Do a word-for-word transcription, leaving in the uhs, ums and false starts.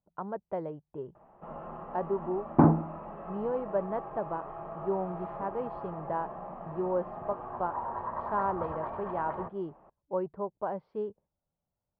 ꯑꯃꯠꯇ ꯂꯩꯇꯦ꯫ ꯑꯗꯨꯕꯨ ꯃꯤꯑꯣꯏꯕ ꯅꯠꯇꯕ ꯌꯣꯡꯒꯤ ꯁꯥꯒꯩꯁꯤꯡꯗ ꯌꯣꯁ ꯄꯛꯄ ꯁꯥ ꯂꯩꯔꯛꯄ ꯌꯥꯕꯒꯤ ꯑꯣꯏꯊꯣꯛꯄ ꯑꯁꯤ